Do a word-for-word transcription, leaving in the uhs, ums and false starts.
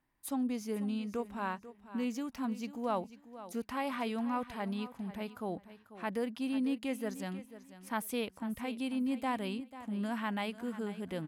संबिजिरनि दफा नैजौ थामजिगुआव जुथाइ हायुं आवथानि खुंथाइखौ हादोरगिरिनि गेजेरजों सासे खुंथाइगिरिनि दारै खुंनो हानाय गोहो होदों।